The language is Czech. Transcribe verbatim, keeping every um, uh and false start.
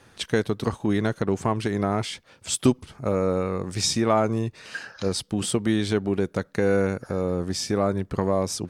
je to trochu jinak a doufám, že i náš vstup vysílání způsobí, že bude také vysílání pro vás